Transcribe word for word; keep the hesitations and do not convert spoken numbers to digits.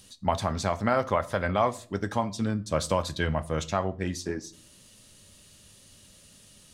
my time in South America, I fell in love with the continent. I started doing my first travel pieces.